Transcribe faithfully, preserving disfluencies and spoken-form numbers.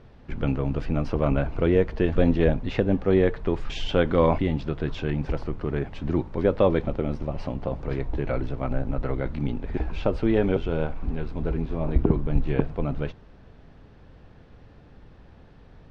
Będą dofinansowane projekty. Będzie siedem projektów, z czego pięć dotyczy infrastruktury czy dróg powiatowych, natomiast dwa są to projekty realizowane na drogach gminnych. Szacujemy, że zmodernizowanych dróg będzie ponad dwadzieścia.